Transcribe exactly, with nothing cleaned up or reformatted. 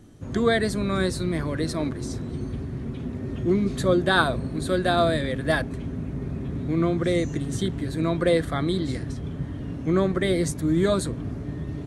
Tú eres uno de esos mejores hombres. Un soldado, un soldado de verdad. Un hombre de principios, un hombre de familias. Un hombre estudioso.